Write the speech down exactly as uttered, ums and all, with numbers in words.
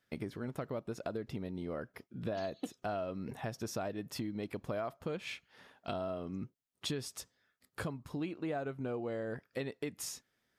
because we're going to talk about this other team in New York that um, has decided to make a playoff push, um, just completely out of nowhere. And it's